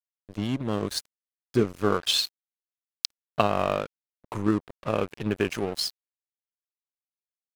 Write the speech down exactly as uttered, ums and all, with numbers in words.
the most diverse uh, group of individuals